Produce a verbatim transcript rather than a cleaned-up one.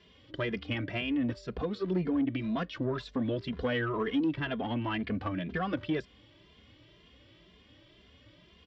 play the campaign, and it's supposedly going to be much worse for multiplayer or any kind of online component. If you're on the P S